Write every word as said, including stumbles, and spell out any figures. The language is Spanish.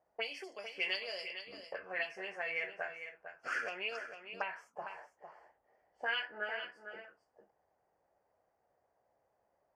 Me hizo un cuestionario de relaciones abiertas. Lo amigo, lo amigo, basta. basta. Ya, no, no,